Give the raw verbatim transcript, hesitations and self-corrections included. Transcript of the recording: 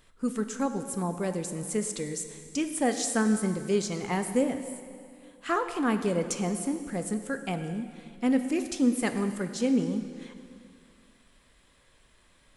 who for troubled small brothers and sisters did such sums in division as this: how can I get a ten cent present for Emmy and a fifteen cent one for Jimmy,